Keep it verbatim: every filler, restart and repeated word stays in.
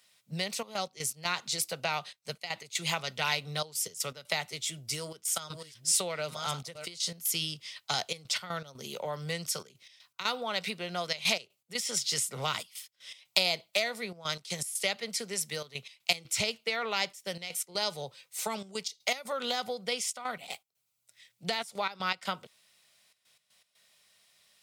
Mental health is not just about the fact that you have a diagnosis or the fact that you deal with some sort of um, deficiency uh, internally or mentally. I wanted people to know that, hey, this is just life. And everyone can step into this building and take their life to the next level from whichever level they start at. That's why my company